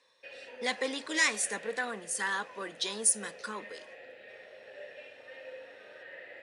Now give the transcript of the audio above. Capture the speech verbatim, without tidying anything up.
La película está protagonizada por James McAvoy.